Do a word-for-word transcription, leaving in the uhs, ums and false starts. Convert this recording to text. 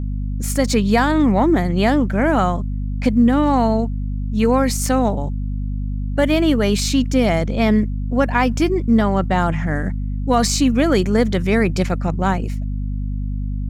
such a young woman, young girl, could know your soul. But anyway, she did. And what I didn't know about her, well, she really lived a very difficult life.